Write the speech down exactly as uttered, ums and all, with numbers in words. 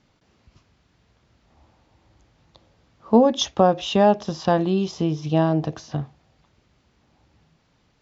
хочешь пообщаться с алисой из яндекса